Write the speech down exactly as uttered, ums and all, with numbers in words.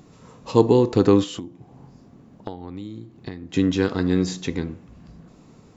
Herbal Turtle Soup Orh Nee and Ginger Onions Chicken